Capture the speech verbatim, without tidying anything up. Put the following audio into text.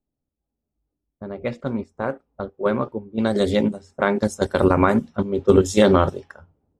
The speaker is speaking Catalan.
En aquesta amistat, el poema combina llegendes franques de Carlemany amb mitologia nòrdica.